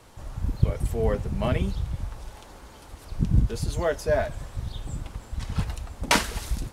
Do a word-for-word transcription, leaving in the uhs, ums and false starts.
But for the money, this is where it's at.